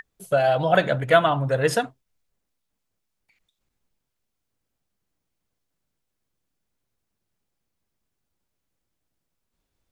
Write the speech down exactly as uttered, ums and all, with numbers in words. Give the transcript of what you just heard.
فمعرج قبل كده مع مدرسة.